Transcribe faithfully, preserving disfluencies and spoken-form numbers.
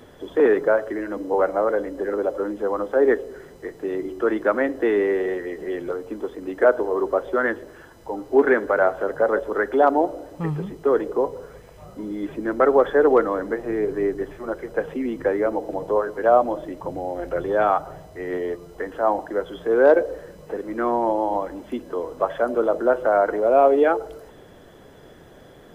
Sucede, cada vez que viene un gobernador al interior de la provincia de Buenos Aires, este, históricamente eh, los distintos sindicatos o agrupaciones concurren para acercarle su reclamo, uh-huh. Esto es histórico, y sin embargo ayer, bueno, en vez de, de, de ser una fiesta cívica, digamos, como todos esperábamos y como en realidad eh, pensábamos que iba a suceder, terminó, insisto, vallando la plaza Rivadavia,